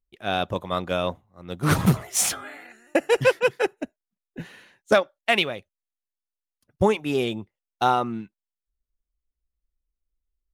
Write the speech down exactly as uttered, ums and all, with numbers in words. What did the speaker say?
uh, Pokemon Go on the Google Play Store. So anyway, point being, um,